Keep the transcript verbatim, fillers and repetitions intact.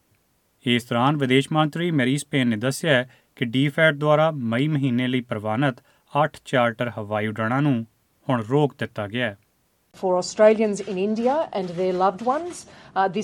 ਇਸ ਦੌਰਾਨ ਵਿਦੇਸ਼ ਮੰਤਰੀ ਮੈਰੀਸ ਪੇਨ ਨੇ ਦੱਸਿਆ ਕਿ ਡੀ ਫੈਟ ਦੁਆਰਾ ਮਈ ਮਹੀਨੇ ਲਈ ਪ੍ਰਵਾਨਿਤ ਅੱਠ ਚਾਰਟਰ ਹਵਾਈ ਉਡਾਣਾਂ ਨੂੰ ਹੁਣ ਰੋਕ ਦਿੱਤਾ ਗਿਆ ਹੈ। For Australians in India and their loved ones, uh, this